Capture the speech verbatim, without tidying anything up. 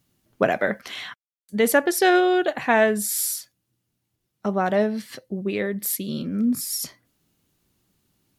whatever. This episode has a lot of weird scenes.